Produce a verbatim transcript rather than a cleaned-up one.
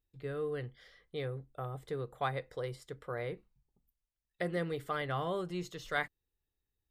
go and, you know, off to a quiet place to pray. And then we find all of these distractions